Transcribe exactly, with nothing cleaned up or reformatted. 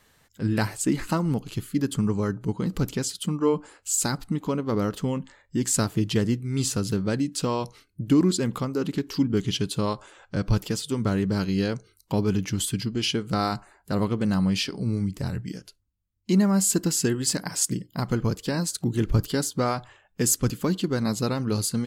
لحظه همون موقع که فیدتون رو وارد بکنید پادکستتون رو ثبت میکنه و براتون یک صفحه جدید میسازه، ولی تا دو روز امکان داره که طول بکشه تا پادکستتون برای بقیه قابل جستجو بشه و در واقع به نمایش عمومی در بیاد. اینم از سه تا سرویس اصلی: اپل پادکست، گوگل پادکست و اسپاتیفای که به نظرم لازمه